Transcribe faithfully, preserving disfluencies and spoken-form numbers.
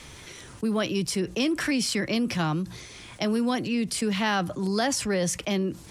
We want you to increase your income, and we want you to have less risk and